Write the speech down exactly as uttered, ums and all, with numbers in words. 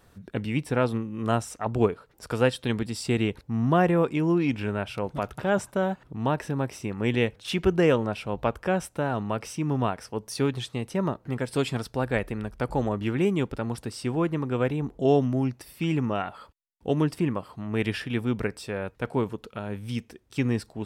объявить сразу нас обоих. Сказать что-нибудь из серии «Марио и Луиджи» нашего подкаста «Макс и Максим» или «Чип и Дейл» нашего подкаста «Максим и Макс». Вот сегодняшняя тема, мне кажется, очень располагает именно к такому объявлению, потому что сегодня мы говорим о мультфильмах. О мультфильмах мы решили выбрать такой вот а, вид киноискусства,